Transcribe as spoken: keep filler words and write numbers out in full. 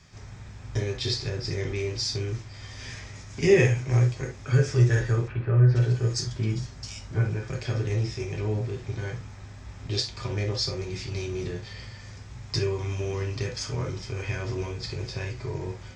and it just adds ambience. And yeah, like, hopefully that helped you guys. I don't know if it did. I don't know if I covered anything at all, but you know, just comment or something if you need me to do a more in-depth one for however long it's going to take, or